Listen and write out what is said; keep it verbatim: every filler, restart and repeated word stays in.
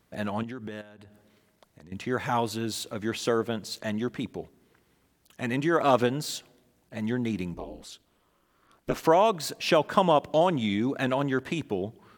and on your bed, and into your houses of your servants and your people, and into your ovens and your kneading bowls. The frogs shall come up on you and on your people